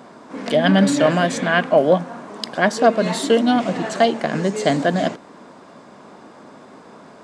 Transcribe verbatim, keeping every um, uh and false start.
Germans sommer er snart over. Græshopperne synger, og de tre gamle tanterne er